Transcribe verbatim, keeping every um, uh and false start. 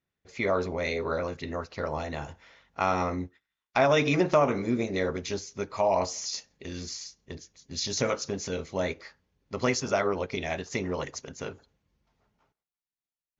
a few hours away where I lived in North Carolina. Um, I like even thought of moving there, but just the cost is it's it's just so expensive. Like the places I were looking at, it seemed really expensive.